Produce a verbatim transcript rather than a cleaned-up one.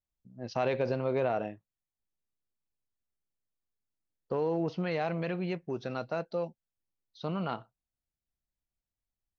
सारे कजन वगैरह आ रहे हैं। तो उसमें यार मेरे को ये पूछना था तो, सुनो ना।